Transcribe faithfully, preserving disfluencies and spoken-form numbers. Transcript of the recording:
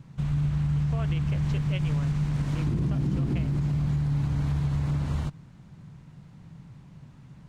Before they captured anyone, they would touch your hand.